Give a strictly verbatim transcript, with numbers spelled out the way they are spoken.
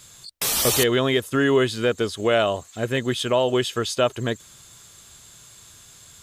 Okay, we only get three wishes at this well. I think we should all wish for stuff to make...